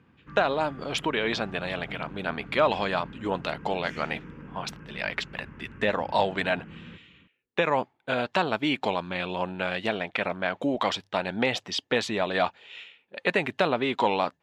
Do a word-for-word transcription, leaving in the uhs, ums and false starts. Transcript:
Täällä studioisäntinä jälleen kerran minä, Mikki Alho, ja juontajakollegani, haastattelija-ekspertti Tero Auvinen. Tero, tällä viikolla meillä on jälleen kerran meidän kuukausittainen Mesti-spesiaali, ja etenkin tällä viikolla